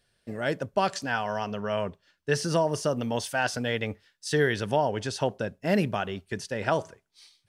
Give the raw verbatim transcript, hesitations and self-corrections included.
right? The Bucks now are on the road. This is all of a sudden the most fascinating series of all. We just hope that anybody could stay healthy.